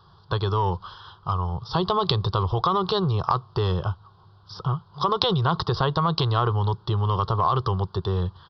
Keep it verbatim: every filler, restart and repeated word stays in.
だけどあの埼玉県って多分他の県にあってああ他の県になくて埼玉県にあるものっていうものが多分あると思ってて、